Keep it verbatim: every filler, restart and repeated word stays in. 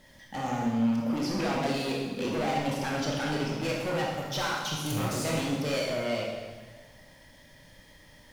Um, qui sul global i governi stanno cercando di capire come approcciarci, sì, ovviamente eh,